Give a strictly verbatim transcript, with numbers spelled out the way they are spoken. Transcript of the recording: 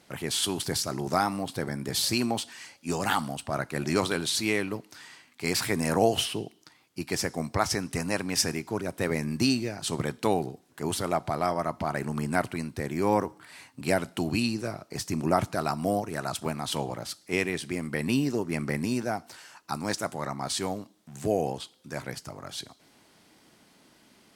Jesús, te saludamos, te bendecimos y oramos para que el Dios del cielo, que es generoso y que se complace en tener misericordia, te bendiga, sobre todo que use la palabra para iluminar tu interior, guiar tu vida, estimularte al amor y a las buenas obras. Eres bienvenido, bienvenida a nuestra programación Voz de Restauración.